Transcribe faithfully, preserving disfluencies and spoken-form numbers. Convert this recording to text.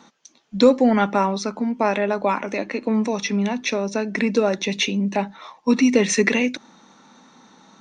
Dopo una pausa compare la guardia che con voce minacciosa gridò a Giacinta: – Udite il segreto?